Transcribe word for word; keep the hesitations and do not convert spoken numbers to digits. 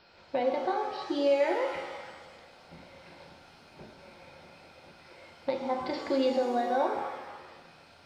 right about here. Might have to squeeze a little.